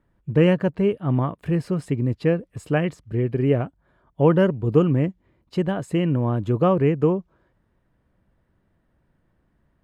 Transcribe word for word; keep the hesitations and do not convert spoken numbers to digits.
ᱫᱟᱭᱟ ᱠᱟᱛᱮ ᱟᱢᱟᱜ ᱯᱷᱨᱮᱥᱳ ᱥᱤᱜᱱᱮᱪᱟᱨ ᱥᱞᱟᱭᱤᱥᱰ ᱵᱨᱮᱰ ᱨᱮᱭᱟᱜ ᱚᱨᱰᱟᱨ ᱵᱚᱫᱚᱞ ᱢᱮ ᱪᱮᱫᱟᱜ ᱥᱮ ᱱᱚᱣᱟ ᱡᱚᱜᱟᱣ ᱨᱮ ᱫᱚ